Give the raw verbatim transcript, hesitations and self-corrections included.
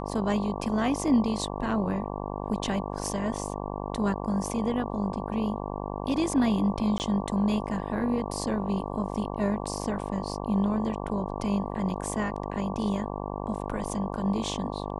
So by utilizing this power, which I possess to a considerable degree, it is my intention to make a hurried survey of the Earth's surface in order to obtain an exact idea of present conditions.